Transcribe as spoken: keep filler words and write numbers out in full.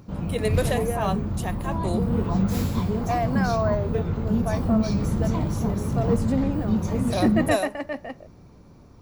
Que nem meu chefe fala, te acabou. É, não, é. Meu pai fala isso da minha tia. Não fala isso de mim, não. Mas...